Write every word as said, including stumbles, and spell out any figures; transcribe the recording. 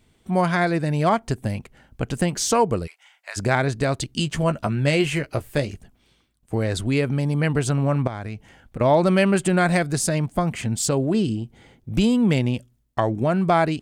more highly than he ought to think, but to think soberly, as God has dealt to each one a measure of faith. For as we have many members in one body, but all the members do not have the same function, so we, being many, are one body